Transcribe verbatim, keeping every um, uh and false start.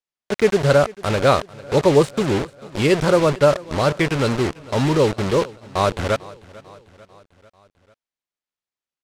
Market ధర అనగా ఒక వస్తువు ఏ ధర వద్ద మార్కెటు నందు అమ్ముడు అవుతుందో ఆ ధర.